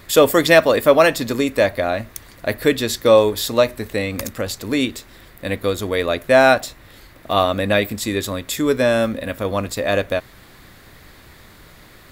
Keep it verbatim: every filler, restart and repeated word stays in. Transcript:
So for example, if I wanted to delete that guy, I could just go select the thing and press delete, and it goes away like that. Um, and now you can see there's only two of them, and if I wanted to add it back,